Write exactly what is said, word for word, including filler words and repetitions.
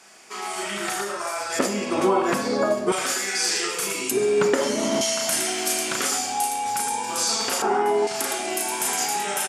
So he's the one that's going to answer your need. But sometimes